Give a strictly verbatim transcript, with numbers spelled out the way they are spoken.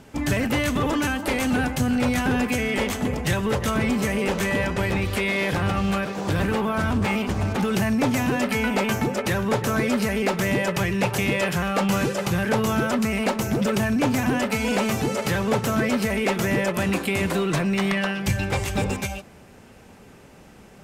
दे देबो ना के ना दुनिया गे जब तो जइबे बन के हमर घरवा में दुल्हनिया गे जब तो जइबे बन के हमर घरवा में दुल्हनिया गे जब तो जइबे बन के दुल्हनिया।